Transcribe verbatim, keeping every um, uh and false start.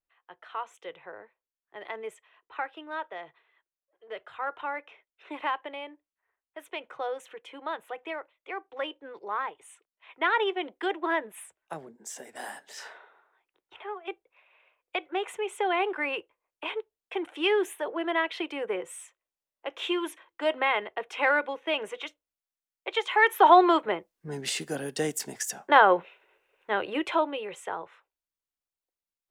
accosted her. And, and this parking lot, the the car park it happened in, it's been closed for two months. Like, they're, they're blatant lies. Not even good ones. I wouldn't say that. You know, it it makes me so angry and confused that women actually do this. Accuse good men of terrible things. It just it just hurts the whole movement. Maybe she got her dates mixed up. No. No, you told me yourself.